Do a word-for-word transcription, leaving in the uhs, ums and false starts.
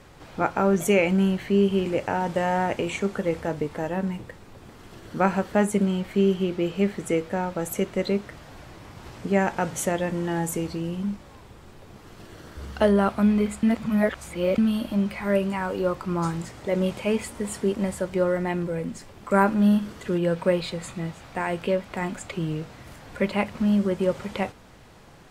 وأوزعني فيه لأداء شكرك بكرمك واحفظني فيه بحفظك وسترك يا أبصر الناظرين. Allah, on this night, aid me in carrying out your commands. Let me taste the sweetness of your remembrance. Grant me, through your graciousness, that I give thanks to you. Protect me with your protection.